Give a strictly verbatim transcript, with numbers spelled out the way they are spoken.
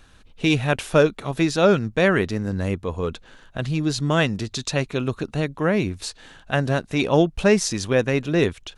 He had folk of his own buried in the neighbourhood, and he was minded to take a look at their graves, and at the old places where they'd lived.